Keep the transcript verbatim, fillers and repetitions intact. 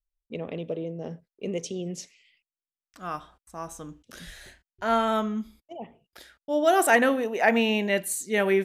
you know, anybody in the in the teens. Oh, it's awesome. Um, yeah. Well, what else? I know we, we I mean, it's, you know, we've